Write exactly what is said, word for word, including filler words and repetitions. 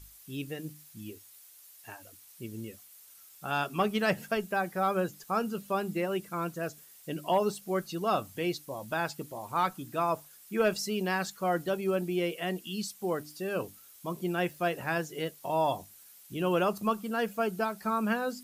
Even you, Adam. Even you. Uh, Monkey Knife Fight dot com has tons of fun daily contests in all the sports you love. Baseball, basketball, hockey, golf, U F C, NASCAR, W N B A, and esports too. Monkey Knife Fight has it all. You know what else Monkey Knife Fight dot com has?